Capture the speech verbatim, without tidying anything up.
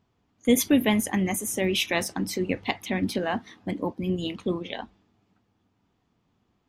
This prevents unnecessary stress onto your pet tarantula when opening the enclosure.